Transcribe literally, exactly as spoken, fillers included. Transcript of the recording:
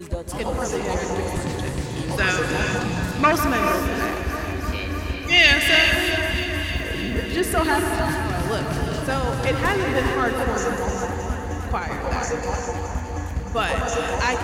So most members. Yeah, so it just so happens. Look, so it hasn't been hard for me prior to that, but I